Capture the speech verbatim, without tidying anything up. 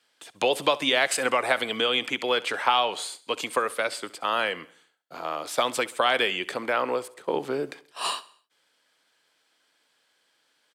It's both about the acts and about having a million people at your house looking for a festive time. Uh, sounds like Friday. You come down with COVID.